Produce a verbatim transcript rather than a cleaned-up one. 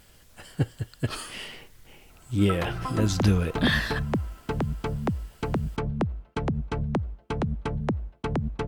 Yeah, let's do it.